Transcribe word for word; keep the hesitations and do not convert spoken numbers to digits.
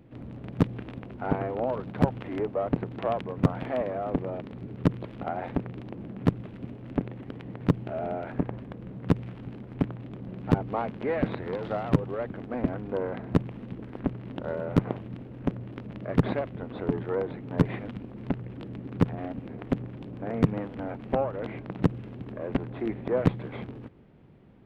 I want to talk to you about the problem I have. Uh, I, uh, I, my guess is I would recommend uh, uh, acceptance of his resignation and naming uh, Fortas as the Chief Justice.